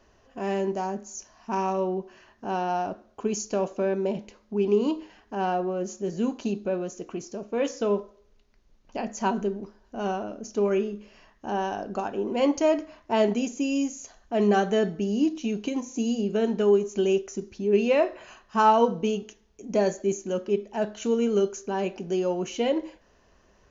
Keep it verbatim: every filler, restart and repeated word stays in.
and that's how uh, Christopher met Winnie. Uh, was the zookeeper was the Christopher, so that's how the uh, story uh, got invented. And this is another beach. You can see, even though it's Lake Superior, how big does this look. It actually looks like the ocean.